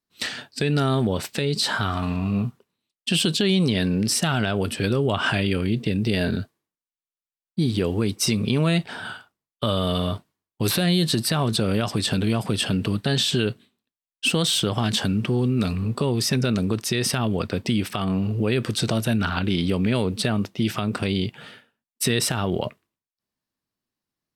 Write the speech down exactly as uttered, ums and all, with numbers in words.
所以呢，我非常就是这一年下来，我觉得我还有一点点意犹未尽，因为呃，我虽然一直叫着要回成都，要回成都，但是说实话，成都能够现在能够接下我的地方，我也不知道在哪里，有没有这样的地方可以接下我。